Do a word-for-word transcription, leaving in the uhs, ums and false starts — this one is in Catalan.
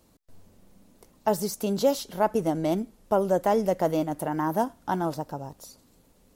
Es distingeix ràpidament pel detall de cadena trenada en els acabats.